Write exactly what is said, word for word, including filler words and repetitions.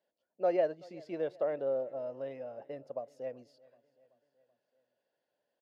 No, yeah, you see, you see, they're starting to uh, lay uh, hints about Sammy's